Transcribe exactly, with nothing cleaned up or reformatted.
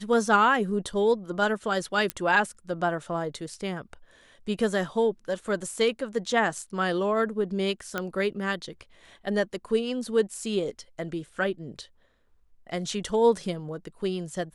It was I who told the butterfly's wife to ask the butterfly to stamp, because I hoped that for the sake of the jest my lord would make some great magic, and that the queens would see it and be frightened. And she told him what the queens had